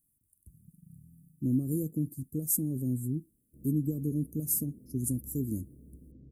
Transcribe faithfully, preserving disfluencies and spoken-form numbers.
Mon mari a conquis Plassans avant vous, et nous garderons Plassans, je vous en préviens.